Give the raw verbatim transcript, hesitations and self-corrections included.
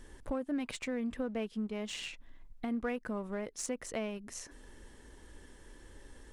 Pour the mixture into a baking dish and break over it six eggs.